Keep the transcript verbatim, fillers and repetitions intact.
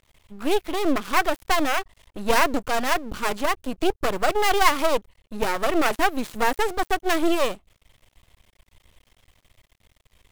सगळीकडे महाग असताना या दुकानात भाज्या किती परवडणाऱ्या आहेत यावर माझा विश्वासच बसत नाहीये.